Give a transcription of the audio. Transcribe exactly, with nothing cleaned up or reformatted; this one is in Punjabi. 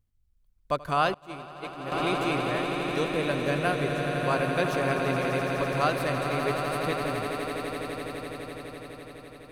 ਪਖਾਲ ਝੀਲ ਇੱਕ ਨਕਲੀ ਝੀਲ ਹੈ ਜੋ ਤੇਲੰਗਾਨਾ ਵਿੱਚ ਵਾਰੰਗਲ ਸ਼ਹਿਰ ਦੇ ਨੇੜੇ ਪਖਾਲ ਸੈਂਚਰੀ ਵਿੱਚ ਸਥਿਤ ਹੈ।